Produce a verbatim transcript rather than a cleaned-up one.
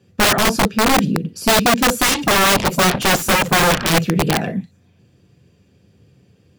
but are also peer-reviewed, so you can feel safe knowing it's not just some form that I threw together.